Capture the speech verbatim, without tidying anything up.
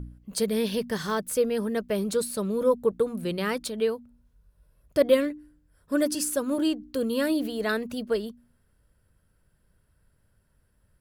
जॾहिं हिक हादिसे में हुन पंहिंजो समूरो कुटुंब विञाए छॾियो, त ॼणु हुन जी समूरी दुनिया ई वीरानु थी पेई।